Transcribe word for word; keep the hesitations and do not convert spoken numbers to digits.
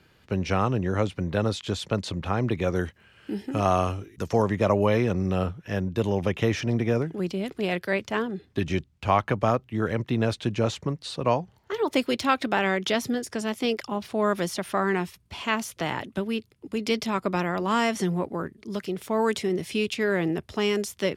husband John and your husband Dennis just spent some time together. Mm-hmm. Uh, the four of you got away and uh, and did a little vacationing together? We did. We had a great time. Did you talk about your empty nest adjustments at all? I don't think we talked about our adjustments because I think all four of us are far enough past that. But we, we did talk about our lives and what we're looking forward to in the future and the plans that